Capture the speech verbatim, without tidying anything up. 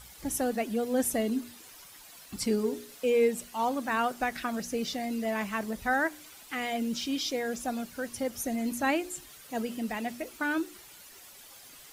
episode that you'll listen to is all about that conversation that I had with her, and she shares some of her tips and insights that we can benefit from.